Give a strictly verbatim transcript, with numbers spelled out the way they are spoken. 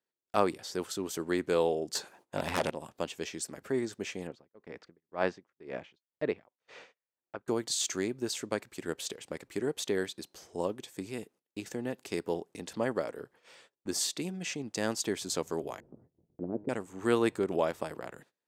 Oh yes, this was a rebuild, and I had a lot- bunch of issues with my previous machine. I was like, okay, it's gonna be Rising from the Ashes. Anyhow, I'm going to stream this from my computer upstairs. My computer upstairs is plugged via Ethernet cable into my router. The Steam machine downstairs is over Wi-Fi. And I've got a really good Wi-Fi router.